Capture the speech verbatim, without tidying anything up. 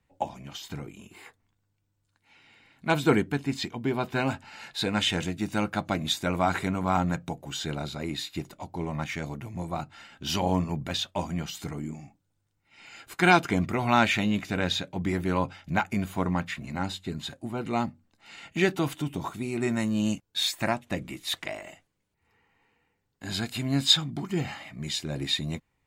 ohňostrojích. Navzdory petici obyvatel se naše ředitelka paní Stelváchenová nepokusila zajistit okolo našeho domova zónu bez ohňostrojů. V krátkém prohlášení, které se objevilo na informační nástěnce, uvedla, že to v tuto chvíli není strategické. Zatím něco bude, mysleli si někdo.